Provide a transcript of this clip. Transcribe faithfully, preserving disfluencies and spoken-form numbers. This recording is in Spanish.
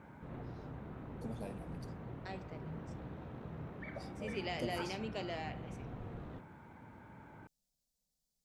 ¿Cómo es la dinámica? Ahí está el inicio. Sí, sí, la, la dinámica la, la